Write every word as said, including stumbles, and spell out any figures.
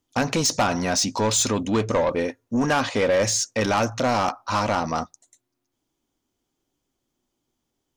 Anche in Spagna si corsero due prove, una a Jerez e l'altra a Jarama.